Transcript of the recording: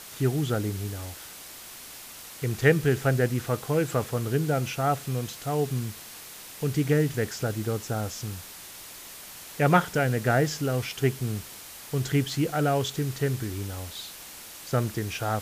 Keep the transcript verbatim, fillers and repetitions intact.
Jerusalem hinauf. Im Tempel fand er die Verkäufer von Rindern, Schafen und Tauben und die Geldwechsler, die dort saßen. Er machte eine Geißel aus Stricken und trieb sie alle aus dem Tempel hinaus, samt den Schafen